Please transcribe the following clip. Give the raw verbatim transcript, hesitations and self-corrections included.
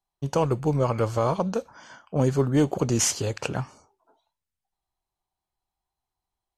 Les habitants de Bommerlwaard ont évolué au cours des siècles.